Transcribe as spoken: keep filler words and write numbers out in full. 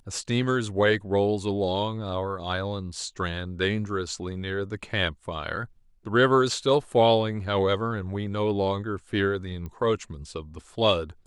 A steamer's wake rolls along our island strand dangerously near the campfire. The river is still falling, however, and we no longer fear the encroachments of the flood.